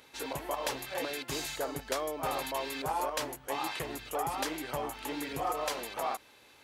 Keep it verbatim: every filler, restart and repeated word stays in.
to my phone. Main bitch got me gone, man, I'm all in the zone. And you can't replace me, ho, give me the throne.